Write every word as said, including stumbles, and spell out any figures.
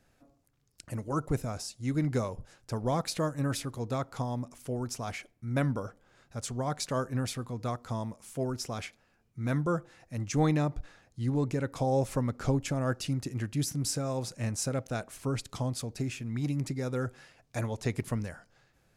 and work with us, you can go to rockstarinnercircle.com forward slash member. That's rockstarinnercircle.com forward slash member and join up. You will get a call from a coach on our team to introduce themselves and set up that first consultation meeting together, and we'll take it from there.